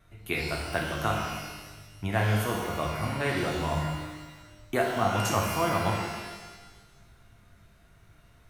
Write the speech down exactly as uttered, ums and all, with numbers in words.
設計だったりとか未来予想図とかを考えるよりも、いやまあもちろんそういうのも